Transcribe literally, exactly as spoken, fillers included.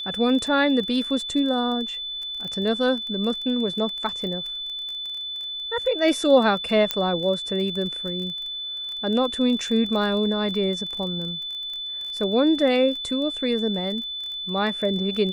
At one time the beef was too large, at another the mutton was not fat enough. I think they saw how careful I was to leave them free, and not to intrude my own ideas upon them. So one day two or three of the men, my friend Higgins